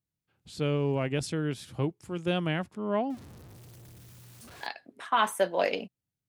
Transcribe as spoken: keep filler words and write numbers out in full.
So I guess there's hope for them after all? Uh, possibly.